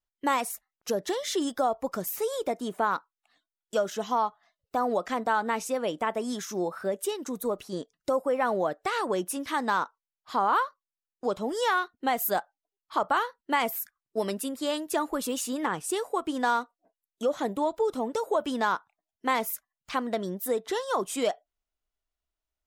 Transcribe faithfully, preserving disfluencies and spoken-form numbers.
麦斯，这真是一个不可思议的地方。有时候，当我看到那些伟大的艺术和建筑作品，都会让我大为惊叹呢。好啊，我同意啊，麦斯。好吧，麦斯，我们今天将会学习哪些货币呢？有很多不同的货币呢。麦斯，它们的名字真有趣。